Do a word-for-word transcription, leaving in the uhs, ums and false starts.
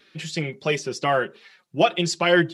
Interesting place to start. What inspired